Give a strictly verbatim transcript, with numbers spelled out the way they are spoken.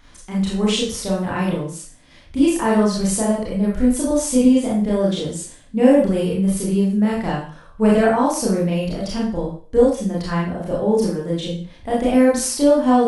and to worship stone idols. These idols were set up in their principal cities and villages, notably in the city of Mecca, where there also remained a temple built in the time of the older religion that the Arabs still held